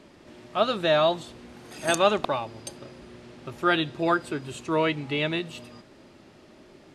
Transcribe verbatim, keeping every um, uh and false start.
Other valves have other problems. The threaded ports are destroyed and damaged.